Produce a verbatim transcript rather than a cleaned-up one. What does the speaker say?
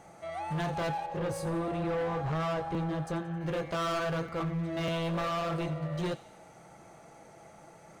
न तत्र सूर्यो भाति न चन्द्रतारकं नेमा विद्युत्